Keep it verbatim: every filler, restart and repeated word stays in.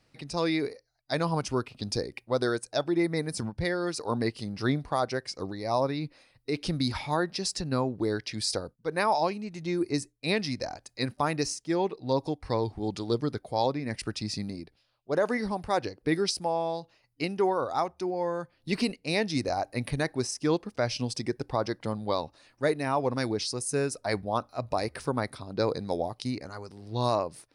I can tell you, I know how much work it can take. Whether it's everyday maintenance and repairs or making dream projects a reality, it can be hard just to know where to start. But now all you need to do is Angie that and find a skilled local pro who will deliver the quality and expertise you need. Whatever your home project, big or small, indoor or outdoor, you can Angie that and connect with skilled professionals to get the project done well. Right now, one of my wish lists is I want a bike for my condo in Milwaukee, and I would love